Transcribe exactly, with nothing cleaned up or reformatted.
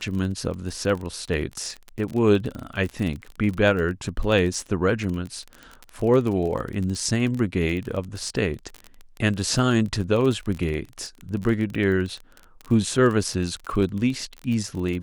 regiments of the several states, it would, I think, be better to place the regiments for the war in the same brigade of the state, and assign to those brigades the brigadiers whose services could least easily